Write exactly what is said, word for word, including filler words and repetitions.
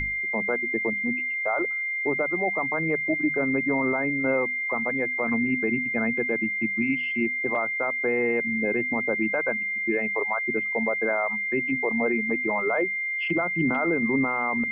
responsabil de conținut digital. O să avem o campanie publică în mediul online, campania se va numi Verifică înainte de a distribui și se va axa pe responsabilitatea în distribuirea informațiilor și combaterea dezinformării în mediul online. Și la final, în luna